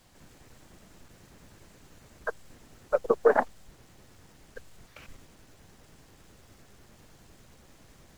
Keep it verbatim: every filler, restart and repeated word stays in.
la propuesta.